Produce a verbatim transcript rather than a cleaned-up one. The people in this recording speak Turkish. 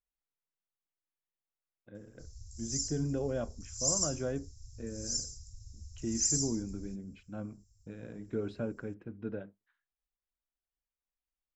E, müziklerini de o yapmış falan. Acayip e, keyifli bir oyundu benim için. Hem e, görsel kalitede de